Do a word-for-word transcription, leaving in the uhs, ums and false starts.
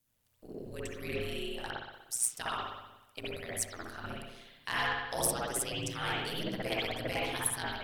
would really uh, stop immigrants from coming. Uh, also, at the same time, even the ban, like the ban has some